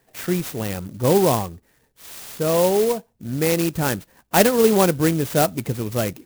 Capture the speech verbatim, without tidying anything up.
tree slam go wrong so many times. I don't really want to bring this up because it was like